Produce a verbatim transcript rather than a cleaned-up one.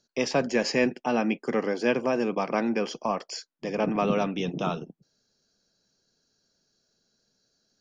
És adjacent a la microreserva del barranc dels Horts, de gran valor ambiental.